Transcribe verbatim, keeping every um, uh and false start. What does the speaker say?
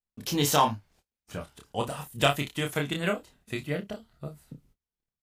Knissam. Flott. Og da, da fikk du følgende råd. Fikk du hjelp da?